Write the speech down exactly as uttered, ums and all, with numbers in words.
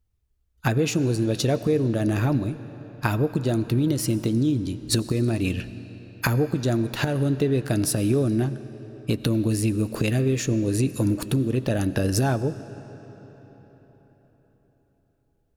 Abeshongozi nibakira kwerundana hamwe ahabw'okugira ngu tibaine sente nyingi z'okwemalirira, ahabw'okugira ngu tihariho ntebe ekanisa yoona etongoziibwe kuhweera abeshongozi omu kutungura etaranta zaabo